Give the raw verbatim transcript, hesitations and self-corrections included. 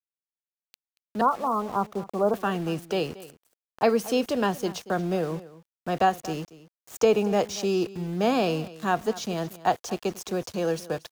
Not long after solidifying these dates, I received a message from Moo, my bestie, stating that she may have the chance at tickets to a Taylor Swift